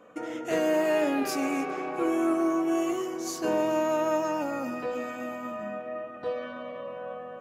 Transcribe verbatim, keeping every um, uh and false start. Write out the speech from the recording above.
Empty room is all